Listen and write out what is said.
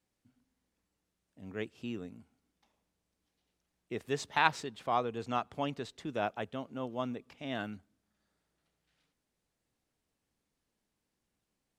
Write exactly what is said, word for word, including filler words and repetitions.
and great healing. If this passage, Father, does not point us to that, I don't know one that can.